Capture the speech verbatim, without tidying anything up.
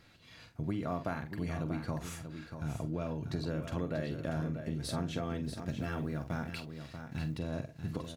We are back. We, we had a week off, we a, week off uh, a well-deserved uh, holiday, um, holiday in the sunshine, um, in the sunshine, but now we are back, we are back. and uh, we've got